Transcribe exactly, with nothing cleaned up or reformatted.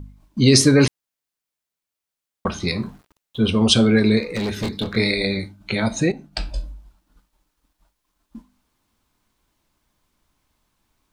y este del cien por cien. Entonces vamos a ver el, el efecto que, que hace.